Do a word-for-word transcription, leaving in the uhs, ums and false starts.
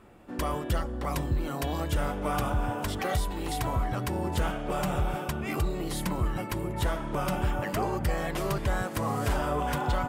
Bow jack bow, me I want jack bow. Stress me small, I go jack bow. You me small, I go jack bow. I no get no time for now.